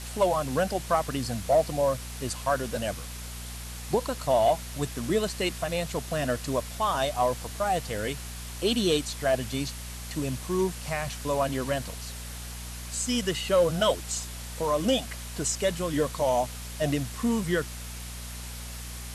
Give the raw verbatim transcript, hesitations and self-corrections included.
flow on rental properties in Baltimore is harder than ever. Book a call with the Real Estate Financial Planner to apply our proprietary eighty-eight strategies to improve cash flow on your rentals. See the show notes for a link to schedule your call and improve your